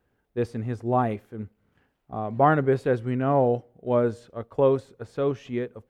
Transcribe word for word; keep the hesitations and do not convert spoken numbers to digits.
this in his life. And uh, Barnabas, as we know, was a close associate of